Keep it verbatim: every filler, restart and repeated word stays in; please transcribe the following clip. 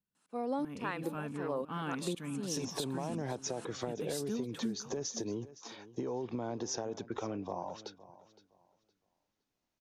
For a long time, the buffalo had not been seen. Since the miner had sacrificed everything to his destiny, the old man decided to become involved.